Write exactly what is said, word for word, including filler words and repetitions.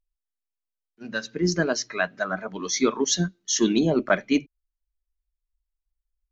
Després de l'esclat de la Revolució Russa s'uní al partit.